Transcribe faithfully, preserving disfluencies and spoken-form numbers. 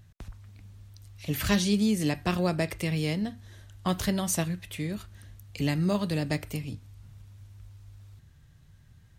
Elle fragilise la paroi bactérienne, entraînant sa rupture et la mort de la bactérie.